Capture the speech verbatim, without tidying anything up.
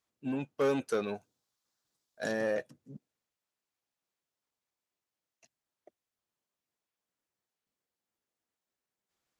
num pântano. É...